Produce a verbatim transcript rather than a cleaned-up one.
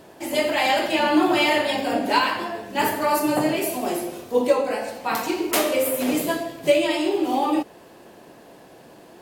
Dizer para ela que ela não era minha candidata nas próximas eleições, porque o Partido Progressista tem aí um nome